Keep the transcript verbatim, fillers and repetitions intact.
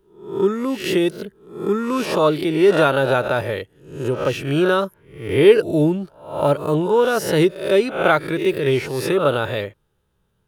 कुल्लू क्षेत्र कुल्लू शॉल के लिए जाना जाता है, जो पश्मीना, भेड़ ऊन और अंगोरा सहित कई प्राकृतिक रेशों से बना है।